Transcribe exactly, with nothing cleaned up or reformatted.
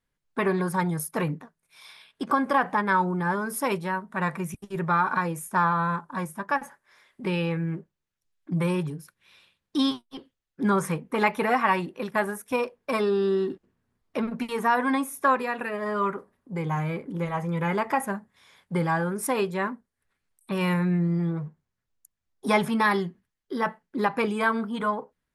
pero en los años treinta y contratan a una doncella para que sirva a esta, a esta casa de, de ellos. Y no sé, te la quiero dejar ahí. El caso es que él empieza a haber una historia alrededor de la, de, de la señora de la casa, de la doncella, em, y al final la, la peli da un giro